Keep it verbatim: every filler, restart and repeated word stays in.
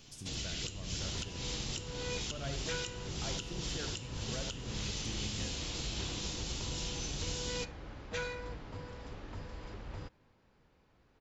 some tobacco harm reduction. But I, I think they're begrudgingly doing it.